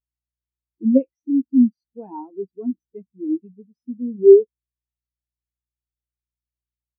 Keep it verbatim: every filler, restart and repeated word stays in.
Lexington Square was once decorated with a Civil War